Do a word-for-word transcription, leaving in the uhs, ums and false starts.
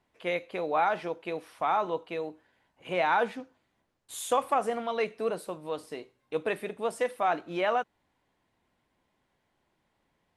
quer que eu aja, ou que eu falo, ou que eu reajo, só fazendo uma leitura sobre você. Eu prefiro que você fale. E ela